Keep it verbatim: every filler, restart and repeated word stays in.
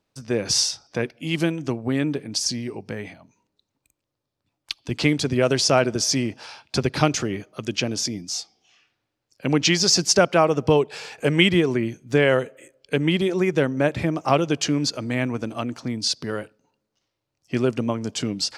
this, that even the wind and sea obey him. They came to the other side of the sea, to the country of the Gerasenes. And when Jesus had stepped out of the boat, immediately there, immediately there met him out of the tombs a man with an unclean spirit. He lived among the tombs